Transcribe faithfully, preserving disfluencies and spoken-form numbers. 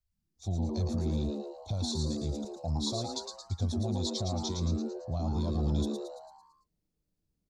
for every person that you've got on site, because one is charging while the other one is